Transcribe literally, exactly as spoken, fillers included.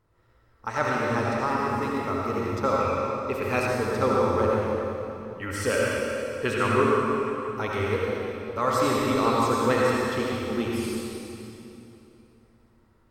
I haven't even had time to think about getting a tow, if it hasn't been towed already. You said his number? I gave it. The R C M P officer glanced at the chief of police.